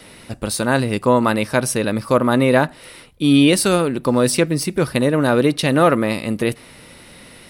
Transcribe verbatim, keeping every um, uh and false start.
personales de cómo manejarse de la mejor manera. Y eso, como decía al principio, genera una brecha enorme entre